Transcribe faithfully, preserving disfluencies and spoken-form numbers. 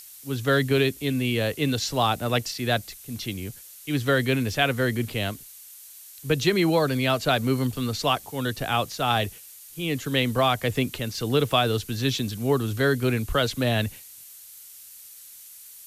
was very good at, in the uh, in the slot, and I'd like to see that continue. He was very good and has had a very good camp. But Jimmy Ward on the outside, moving from the slot corner to outside, he and Tremaine Brock, I think, can solidify those positions. And Ward was very good in press man.